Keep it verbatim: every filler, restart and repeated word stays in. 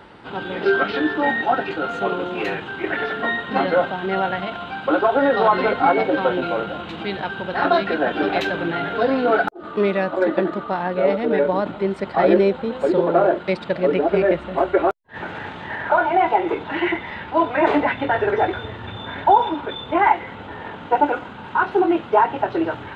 Question को बहुत अच्छी तरह सॉल्व करती है ये मैं कह सकता हूँ। आने वाला है फिर आपको बता देंगे कि कैसा बना है। मेरा चिकन थुप्पा आ गया है, मैं बहुत दिन से खाई नहीं थी, सो टेस्ट करके देखते हैं कैसा। कौन है नया कैंडिडेट? वो मैं अपने डैड के साथ चलो बेचारी। ओह डैड, कैसा करो आज तुम अपने डैड के साथ चली जाओ।